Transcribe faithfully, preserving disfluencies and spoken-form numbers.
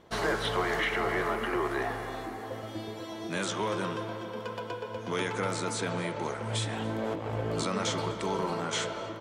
Слідство, якщо гинуть люди. Не згоден, бо якраз за це ми і боремося. За нашу культуру, наш